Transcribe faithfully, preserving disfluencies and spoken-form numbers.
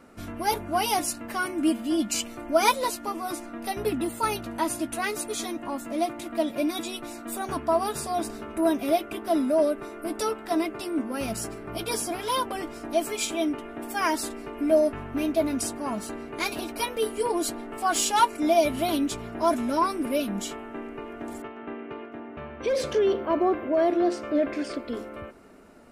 where wires can't be reached. Wireless powers can be defined as the transmission of electrical energy from a power source to an electrical load without connecting wires. It is reliable, efficient, fast, low maintenance cost, and it can be used for short range or long range. History about wireless electricity.